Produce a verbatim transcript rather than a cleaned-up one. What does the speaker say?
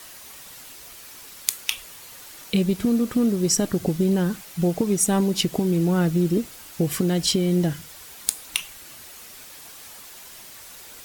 Ebitundutundu bisatu ku bina bw'okubisaamu kikumi mu abiri ofuna kyenda.